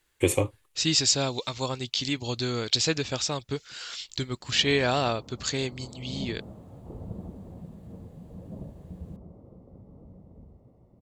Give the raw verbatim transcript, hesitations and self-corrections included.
C'est ça. Si, c'est ça, avo- avoir un équilibre de... J'essaie de faire ça un peu, de me coucher à à peu près minuit. euh,